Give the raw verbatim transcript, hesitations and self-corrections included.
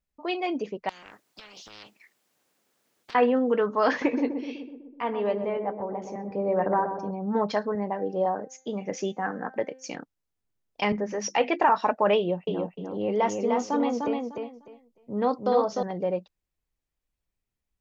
poco identificada. Yo dije, hay un grupo a nivel de la población que de verdad tiene muchas vulnerabilidades y necesitan una protección. Entonces hay que trabajar por ellos, ¿no? Y lastimosamente, no todos en el derecho